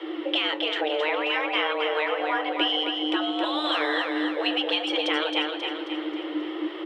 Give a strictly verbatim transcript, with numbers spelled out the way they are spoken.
gap between where we are now and where we want to be, the more we begin to doubt, doubt, doubt, doubt.